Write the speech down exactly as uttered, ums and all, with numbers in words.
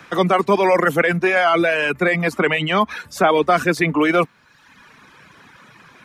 A contar todo lo referente al eh, tren extremeño, sabotajes incluidos.